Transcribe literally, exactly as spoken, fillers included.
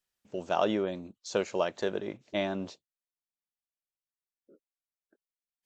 people valuing social activity. And